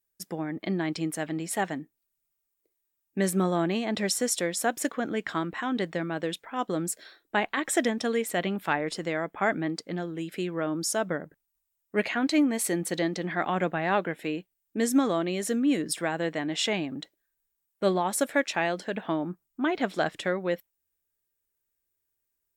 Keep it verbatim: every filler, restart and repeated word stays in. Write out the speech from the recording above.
was born in nineteen seventy-seven. Miz Maloney and her sister subsequently compounded their mother's problems by accidentally setting fire to their apartment in a leafy Rome suburb. Recounting this incident in her autobiography, Miz Maloney is amused rather than ashamed. The loss of her childhood home might have left her with